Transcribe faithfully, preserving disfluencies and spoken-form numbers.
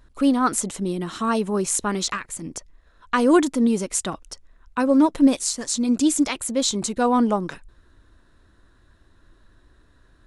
Queen answered for me in a high-voiced Spanish accent. I ordered the music stopped. I will not permit such an indecent exhibition to go on longer.